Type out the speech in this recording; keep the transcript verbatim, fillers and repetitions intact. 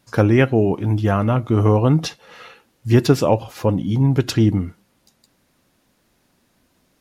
Calero-Indianer gehörend, wird es auch von ihnen betrieben.